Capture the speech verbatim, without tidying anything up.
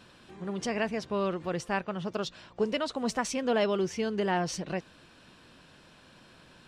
Bueno, muchas gracias por, por estar con nosotros. Cuéntenos cómo está siendo la evolución de las redes.